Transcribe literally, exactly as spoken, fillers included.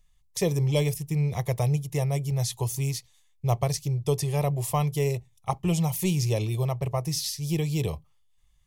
Ξέρετε, μιλάω για αυτή την ακατανίκητη ανάγκη να σηκωθείς, να πάρεις κινητό, τσιγάρα, μπουφάν και απλώς να φύγεις για λίγο, να περπατήσεις γύρω-γύρω.